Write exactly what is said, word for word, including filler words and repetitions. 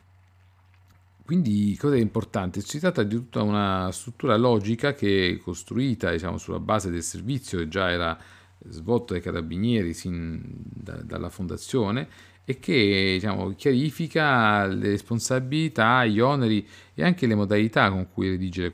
Quindi cosa è importante? Si tratta di tutta una struttura logica che è costruita, diciamo, sulla base del servizio che già era svolto dai carabinieri sin da, dalla fondazione, e che, diciamo, chiarifica le responsabilità, gli oneri e anche le modalità con cui redigere